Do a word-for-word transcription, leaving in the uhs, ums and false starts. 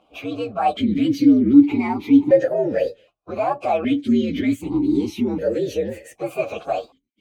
treated by conventional root canal treatment only, without directly addressing the issue of the lesions specifically.